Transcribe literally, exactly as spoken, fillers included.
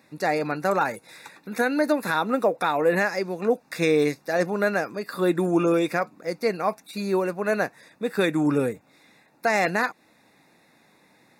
ใจมันเท่าไหร่ฉะนั้นไม่ต้องถามเรื่องเก่าๆเลยนะไอ้พวกลูกเคจอะไรพวกนั้นอ่ะไม่เคยดูเลยครับ Agent of ชิลด์ อะไรพวกนั้นอ่ะไม่เคยดูเลยแต่นะ